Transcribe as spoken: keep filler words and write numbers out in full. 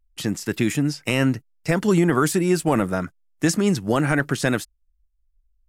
institutions, and Temple University is one of them. This means one hundred percent of